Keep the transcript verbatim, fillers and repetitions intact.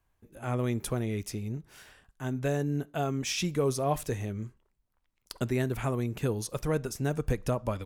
Halloween twenty eighteen. And then um, she goes after him at the end of Halloween Kills, a thread that's never picked up, by the